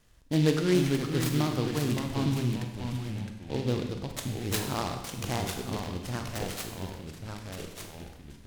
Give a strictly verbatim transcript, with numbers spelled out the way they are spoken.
In the grief with his mother wait on wind, although at the bottom of his heart he cares for little without it.